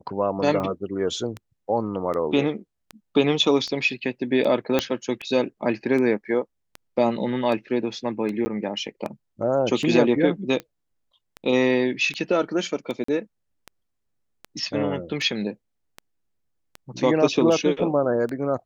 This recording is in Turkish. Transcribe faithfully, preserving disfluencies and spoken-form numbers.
kıvamında ben, hazırlıyorsun. on numara oluyor. Benim benim çalıştığım şirkette bir arkadaş var, çok güzel Alfredo yapıyor. Ben onun Alfredo'suna bayılıyorum gerçekten. Ha, çok güzel yapıyor? yapıyor. Bir de e, şirkette arkadaş var kafede. İsmini ha. unuttum şimdi. Bir gün Mutfakta çalışıyor. Bana ya. Bir gün